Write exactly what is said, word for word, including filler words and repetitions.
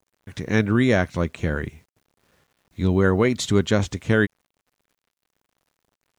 and react like carry. You'll wear weights to adjust to carry